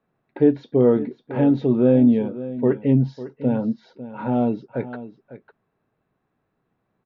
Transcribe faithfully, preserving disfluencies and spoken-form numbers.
Pittsburgh, Pittsburgh Pennsylvania, Pennsylvania, for instance, for instance has a